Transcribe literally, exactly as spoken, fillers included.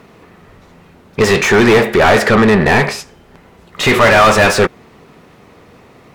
Is it true the F B I is coming in next? Chief Rydalis answered,